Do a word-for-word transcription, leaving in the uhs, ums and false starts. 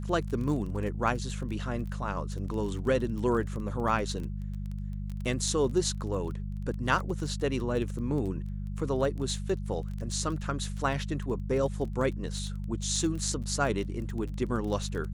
like the moon when it rises from behind clouds and glows red and lurid from the horizon. And so this glowed, but not with the steady light of the moon, for the light was fitful and sometimes flashed into a baleful brightness, which soon subsided into a dimmer luster.